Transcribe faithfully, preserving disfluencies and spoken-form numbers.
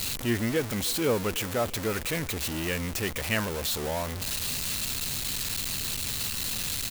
You can get them still, but you've got to go to Kankakee and take a hammerless along.